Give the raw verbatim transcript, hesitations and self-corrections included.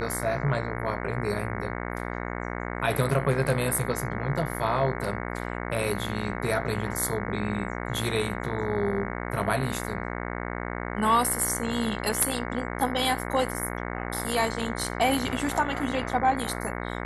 deu certo, mas eu vou aprender ainda. Aí tem outra coisa também, assim, que eu sinto muita falta, é de ter aprendido sobre direito trabalhista. Nossa, sim, eu sim, também as coisas que a gente. É justamente o direito trabalhista.